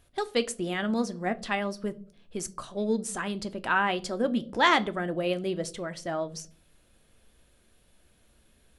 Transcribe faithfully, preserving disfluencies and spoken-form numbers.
He'll fix the animals and reptiles with his cold scientific eye till they'll be glad to run away and leave us to ourselves.